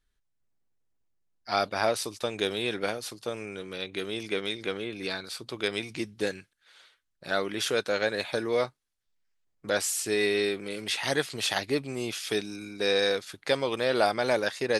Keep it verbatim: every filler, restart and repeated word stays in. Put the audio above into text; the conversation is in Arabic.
آه، بهاء سلطان جميل، بهاء سلطان جميل جميل جميل، يعني صوته جميل جدا. او ليه شوية اغاني حلوة. بس آه، م- مش عارف، مش عاجبني في ال في الكام اغنية اللي عملها الاخيرة